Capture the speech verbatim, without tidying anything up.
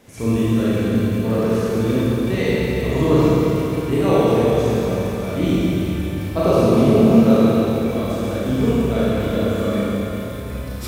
遊んでいただいたりもらったりすることによって子供たちに笑顔を提供してもらったり、あとはその日本文化の異文化に